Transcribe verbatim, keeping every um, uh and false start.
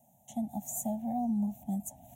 of several movements